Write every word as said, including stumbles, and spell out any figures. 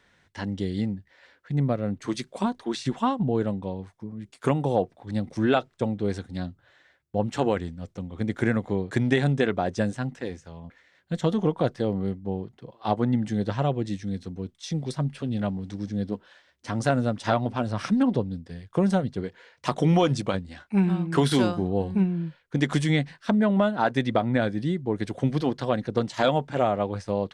단계인 흔히 말하는 조직화, 도시화 뭐 이런 거 그런 거가 없고 그냥 군락 정도에서 그냥 멈춰버린 어떤 거. 근데 그래놓고 근대 현대를 맞이한 상태에서 저도 그럴 것 같아요. 뭐 또 아버님 중에도 할아버지 중에도 뭐 친구 삼촌이나 뭐 누구 중에도 장사하는 사람, 자영업하는 사람 한 명도 없는데 그런 사람 있죠. 왜 다 공무원 집안이야. 음, 교수고. 음. 근데 그 중에 한 명만 아들이 막내 아들이 뭐 이렇게 좀 공부도 못하고 하니까 넌 자영업해라라고 해서